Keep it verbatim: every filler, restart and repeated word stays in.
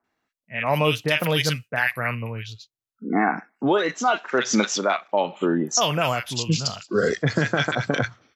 and almost definitely some background noises. Yeah. Well, it's not Christmas without fall breeze. Oh, no, absolutely not. Right.